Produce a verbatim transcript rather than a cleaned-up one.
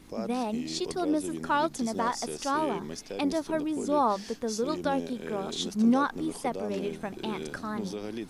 Then she told Missus Carlton about Estralla and of her resolve that the little darky girl should not be separated from Aunt Connie.